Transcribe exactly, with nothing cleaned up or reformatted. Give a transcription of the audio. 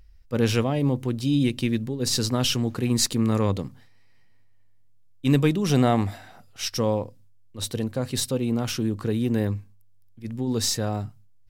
переживаємо події, які відбулися з нашим українським народом. І не байдуже нам, що на сторінках історії нашої України відбулося